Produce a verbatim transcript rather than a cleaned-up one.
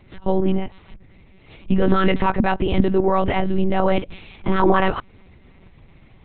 holiness. He goes on to talk about the end of the world as we know it, and I want to